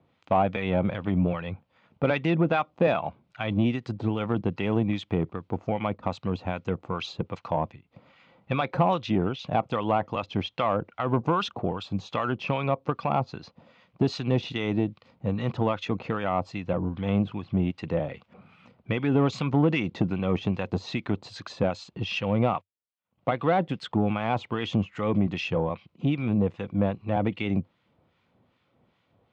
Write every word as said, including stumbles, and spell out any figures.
five a.m. every morning, but I did without fail. I needed to deliver the daily newspaper before my customers had their first sip of coffee. In my college years, after a lackluster start, I reversed course and started showing up for classes. This initiated an intellectual curiosity that remains with me today. Maybe there was some validity to the notion that the secret to success is showing up. By graduate school, my aspirations drove me to show up, even if it meant navigating